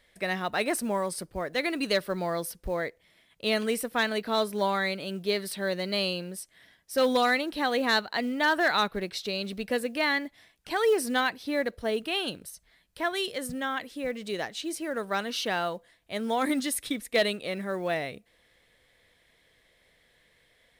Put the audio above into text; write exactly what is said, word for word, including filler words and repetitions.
Gonna help. I guess moral support. They're gonna be there for moral support. And Lisa finally calls Lauren and gives her the names. So Lauren and Kelly have another awkward exchange because, again, Kelly is not here to play games. Kelly is not here to do that. She's here to run a show, and Lauren just keeps getting in her way.